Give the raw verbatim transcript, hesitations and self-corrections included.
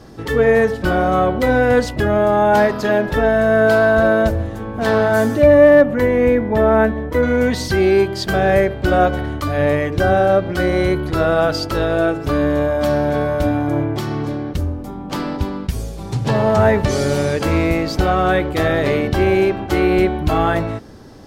with flowers bright and fair, and everyone who seeks may pluck a lovely cluster there. Thy word is like a deep, deep mine,